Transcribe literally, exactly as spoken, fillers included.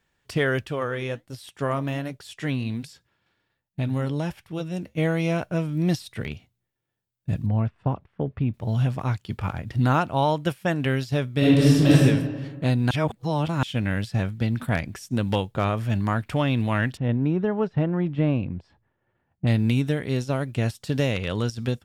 territory at the Strawman extremes, and we're left with an area of mystery that more thoughtful people have occupied. Not all defenders have been dismissive, and not all cautioners have been cranks. Nabokov and Mark Twain weren't, and neither was Henry James. And neither is our guest today, Elizabeth